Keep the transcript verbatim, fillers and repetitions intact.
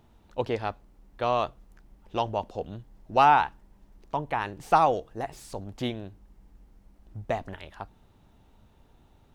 โอเคครับก็ลองบอกผมว่าต้องการเศร้าและสมจริงแบบไหนครับ